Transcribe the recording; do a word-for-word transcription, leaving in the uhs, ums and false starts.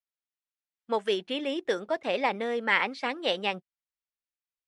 Một vị trí lý tưởng có thể là nơi mà ánh sáng nhẹ nhàng